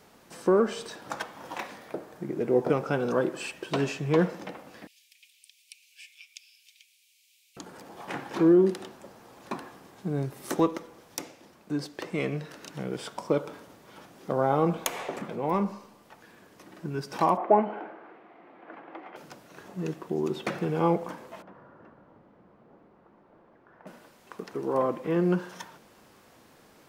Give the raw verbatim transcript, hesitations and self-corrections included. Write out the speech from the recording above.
First, we get the door panel kind of in the right position here. Through, and then flip this pin, or this clip around and on. And this top one, okay, pull this pin out. Put the rod in,